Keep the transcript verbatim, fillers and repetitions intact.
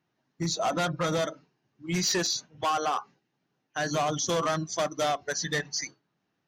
His other brother, Ulysses Humala, has also run for the presidency.